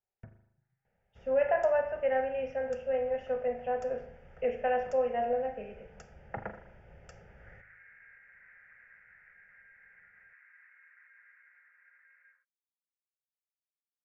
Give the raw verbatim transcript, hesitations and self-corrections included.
Zuetako batzuk erabili izan duzue inoiz Opentrad euskarazko idazlanak egiteko.